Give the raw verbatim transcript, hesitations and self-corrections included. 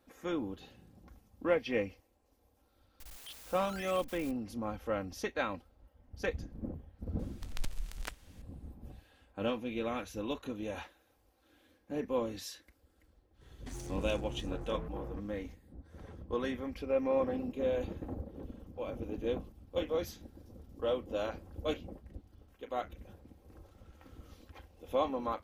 food. Reggie, calm your beans, my friend. Sit down. Sit. I don't think he likes the look of you. Hey, boys. Well, they're watching the dog more than me. We'll leave them to their morning, uh, whatever they do. Oi, boys. Road there. Oi, get back. The farmer might